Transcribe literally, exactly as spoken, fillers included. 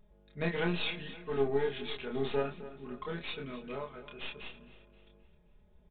Maigret suit Holloway jusqu'à Lausanne où le collectionneur d'art est assassiné.